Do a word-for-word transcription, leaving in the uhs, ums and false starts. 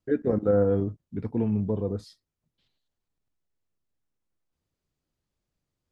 بيت ولا بتاكلهم من بره بس؟